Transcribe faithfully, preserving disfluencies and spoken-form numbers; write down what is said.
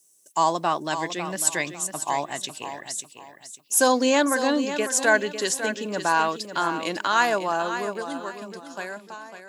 all about leveraging all about the strengths leveraging the of all educators. So, Leanne, we're so, going Leanne, to get started just thinking about, about um, in Iowa, Iowa, we're really working to clarify.